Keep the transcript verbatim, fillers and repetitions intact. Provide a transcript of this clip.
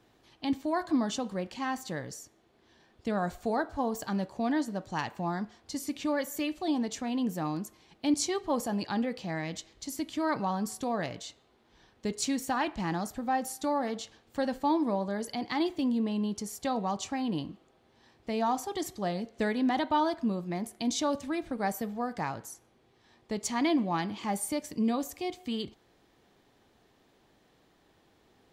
and four commercial-grade casters. There are four posts on the corners of the platform to secure it safely in the training zones and two posts on the undercarriage to secure it while in storage. The two side panels provide storage for the foam rollers and anything you may need to stow while training. They also display thirty metabolic movements and show three progressive workouts. The ten in one has six no-skid feet